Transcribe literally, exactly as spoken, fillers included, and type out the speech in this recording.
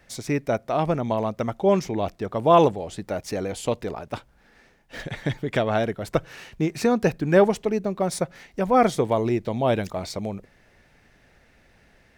siitä, että Ahvenanmaalla on tämä konsulaatti, joka valvoo sitä, että siellä ei ole sotilaita, mikä on vähän erikoista, niin se on tehty Neuvostoliiton kanssa ja Varsovan liiton maiden kanssa mun